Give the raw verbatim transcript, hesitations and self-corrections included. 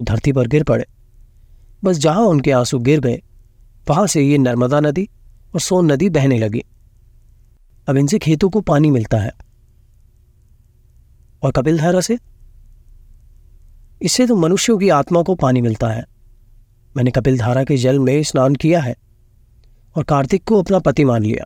धरती पर गिर पड़े। बस जहां उनके आंसू गिर गए वहां से ये नर्मदा नदी और सोन नदी बहने लगी। अब इनसे खेतों को पानी मिलता है। और कपिलधारा से, इससे तो मनुष्यों की आत्मा को पानी मिलता है। मैंने कपिलधारा के जल में स्नान किया है और कार्तिक को अपना पति मान लिया।